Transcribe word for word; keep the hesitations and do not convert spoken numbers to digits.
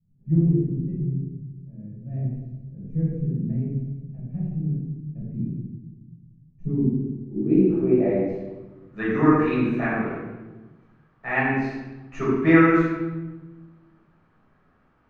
During the Sydney uh, class, uh, Churchill made a passionate appeal to recreate the European family and to build